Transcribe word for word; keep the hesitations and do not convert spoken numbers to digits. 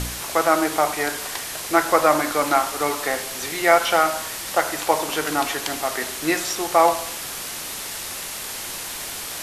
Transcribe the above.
Wkładamy papier, nakładamy go na rolkę zwijacza w taki sposób, żeby nam się ten papier nie zsuwał.